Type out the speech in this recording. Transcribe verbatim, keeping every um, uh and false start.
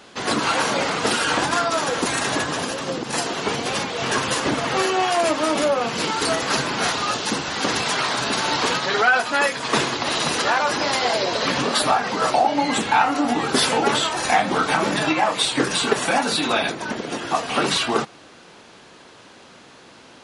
Looks like we're almost out of the woods, folks, and we're coming to the outskirts of Fantasyland, a place where